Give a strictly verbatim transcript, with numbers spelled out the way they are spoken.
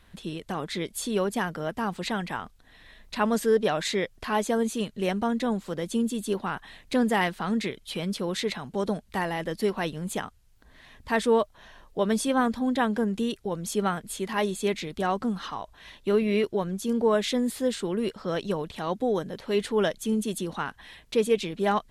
题导致汽油价格大幅上涨。查莫斯表示，他相信联邦政府的经济计划正在防止全球市场波动带来的最坏影响。他说，我们希望通胀更低，我们希望其他一些指标更好。由于我们经过深思熟虑和有条不紊地推出了经济计划，这些指标